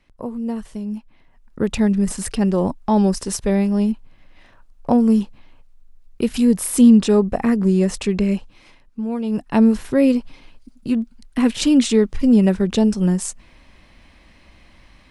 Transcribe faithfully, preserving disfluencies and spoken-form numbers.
"Oh, nothing," returned Missus Kendall, almost despairingly. "Only, if you had seen Joe Bagley yesterday morning, I'm afraid you'd have changed your opinion of her gentleness."